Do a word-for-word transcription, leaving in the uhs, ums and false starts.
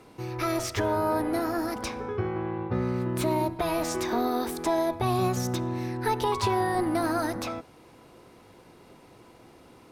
Astronaut, the best of the best, I kid you not.